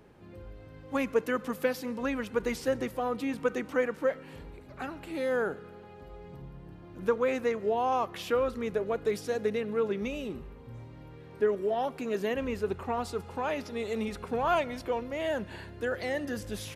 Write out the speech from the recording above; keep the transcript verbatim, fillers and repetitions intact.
Wait, but they're professing believers, but they said they followed Jesus, but they prayed a prayer. I don't care. The way they walk shows me that what they said they didn't really mean. They're walking as enemies of the cross of Christ, and, he, and he's crying. He's going, man, their end is destroyed.